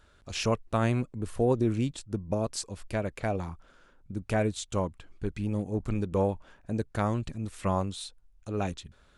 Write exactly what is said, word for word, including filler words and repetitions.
A short time before they reached the baths of Caracalla, the carriage stopped. Peppino opened the door, and the Count and the Franz alighted.